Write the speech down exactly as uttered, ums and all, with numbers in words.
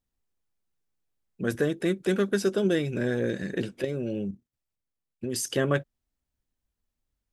Mas tem, tem, tem para P C também, né? Ele tem um, um esquema